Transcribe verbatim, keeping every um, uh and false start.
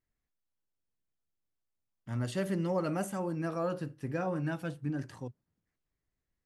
انا شايف ان هو لمسها وانها غيرت اتجاه وانها فاش بينالتي خالص.